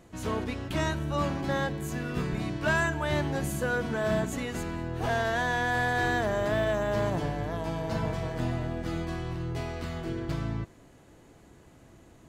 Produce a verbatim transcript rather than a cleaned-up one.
So be careful not to be blind when the sun rises high.